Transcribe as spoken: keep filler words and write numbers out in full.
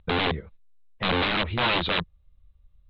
the menu. And now here is our